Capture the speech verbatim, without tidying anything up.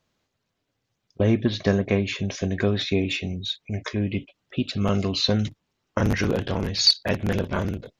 Labour's delegation for negotiations included Peter Mandelson, Andrew Adonis, Ed Miliband.